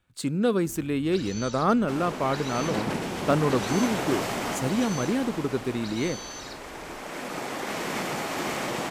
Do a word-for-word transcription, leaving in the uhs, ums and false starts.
சின்ன வயசுலயே என்னதான் நல்லா பாடுனாலும் தன்னோட குருவுக்கு சரியா மரியாதை கொடுக்க தெரியலையே.